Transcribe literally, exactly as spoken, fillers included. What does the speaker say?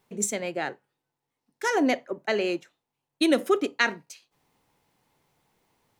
di Sénégal kala neɗɗo ɓaleejo ina foti arde